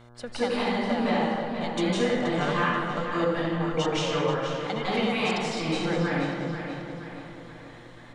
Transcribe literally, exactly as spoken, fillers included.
So Kenneth Beth entered the half of Goodman Porch Store and advanced to his room.